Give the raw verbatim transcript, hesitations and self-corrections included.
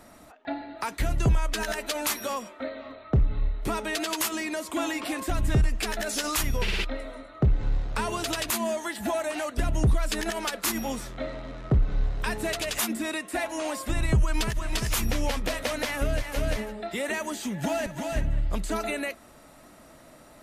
I come through my block like a Rico. Poppin' the willy, no squilly. Can talk to the cop, that's illegal. I was like more rich porter, no double crossing on my peoples. I take an M to the table and split it with my, with my equal. I'm back on that hood, hood. Yeah, that what you would, would. I'm talking that.